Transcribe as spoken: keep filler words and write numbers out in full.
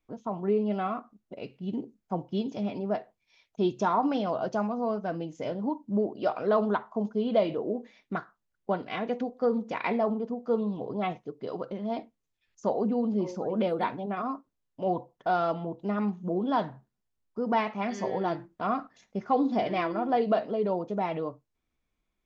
cái phòng riêng cho nó, để kín, phòng kín chẳng hạn như vậy. Thì chó mèo ở trong đó thôi, và mình sẽ hút bụi, dọn lông, lọc không khí đầy đủ, mặc quần áo cho thú cưng, trải lông cho thú cưng mỗi ngày, kiểu kiểu vậy thế. Sổ giun thì sổ đều đặn cho nó một uh, một năm bốn lần, cứ ba tháng sổ lần đó, thì không thể nào nó lây bệnh lây đồ cho bà được.